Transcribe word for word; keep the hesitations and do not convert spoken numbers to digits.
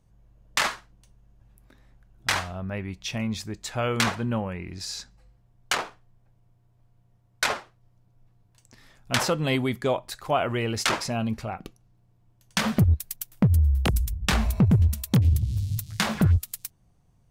Uh, maybe change the tone of the noise. And suddenly we've got quite a realistic sounding clap.